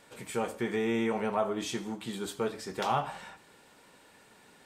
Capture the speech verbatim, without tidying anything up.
Culture F P V, on viendra voler chez vous, Kill the Spot, et cetera.